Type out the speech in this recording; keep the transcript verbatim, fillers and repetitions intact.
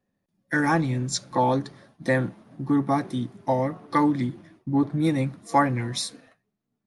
Iranians called them "Gurbati" or "Kouli", both meaning "foreigners".